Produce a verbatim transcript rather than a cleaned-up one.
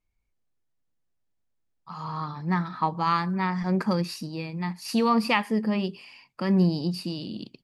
啊，那好吧，那很可惜耶。那希望下次可以跟你一起